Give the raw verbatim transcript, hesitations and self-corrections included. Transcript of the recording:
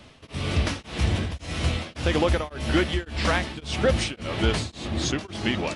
Take a look at our Goodyear track description of this super speedway.